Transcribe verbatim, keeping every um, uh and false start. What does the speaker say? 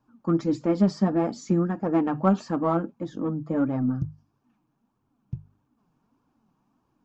consisteix a saber si una cadena qualsevol és un teorema.